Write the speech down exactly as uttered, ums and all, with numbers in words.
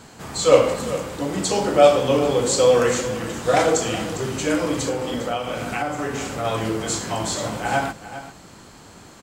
So, when we talk about the local acceleration due to gravity, we're generally talking about an average value of this constant at